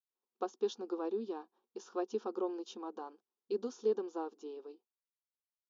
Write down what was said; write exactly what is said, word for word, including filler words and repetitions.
Поспешно говорю я и, схватив огромный чемодан, иду следом за Авдеевой.